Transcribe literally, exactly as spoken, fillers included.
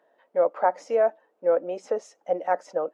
neuropraxia, neurotmesis, and axonal